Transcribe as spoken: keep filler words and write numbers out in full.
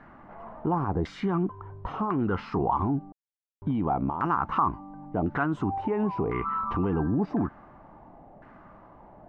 辣的香，烫的爽。一碗麻辣烫让甘肃天水成为了无数